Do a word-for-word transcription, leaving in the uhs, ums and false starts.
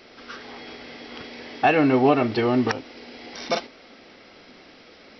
I don't know what I'm doing, but